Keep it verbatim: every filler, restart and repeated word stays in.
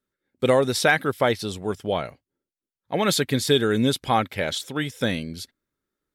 But are the sacrifices worthwhile? I want us to consider in this podcast three things